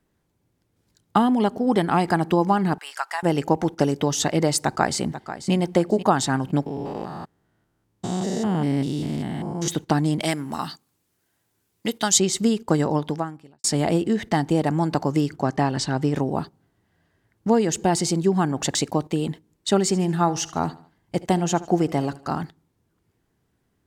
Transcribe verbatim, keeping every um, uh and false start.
Aamulla kuuden aikana tuo vanha piika käveli koputteli tuossa edestakaisin, niin ettei kukaan saanut nukkua. Muistuttaa niin Emmaa. Nyt on siis viikko jo oltu vankilassa ja ei yhtään tiedä montako viikkoa täällä saa virua. Voi jos pääsisin juhannukseksi kotiin. Se olisi niin hauskaa, että en osaa kuvitellakaan.